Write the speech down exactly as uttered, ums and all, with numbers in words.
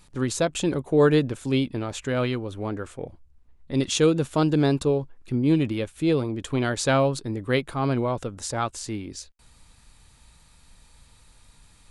The reception accorded the fleet in Australia was wonderful, and it showed the fundamental community of feeling between ourselves and the great Commonwealth of the South Seas.